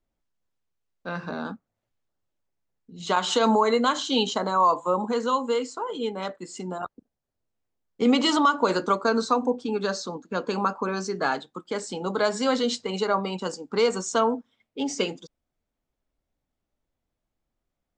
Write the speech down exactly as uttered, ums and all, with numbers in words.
Aham. Já chamou ele na chincha, né? Ó, vamos resolver isso aí, né? Porque senão. E me diz uma coisa, trocando só um pouquinho de assunto, que eu tenho uma curiosidade, porque assim, no Brasil a gente tem geralmente as empresas são em centros.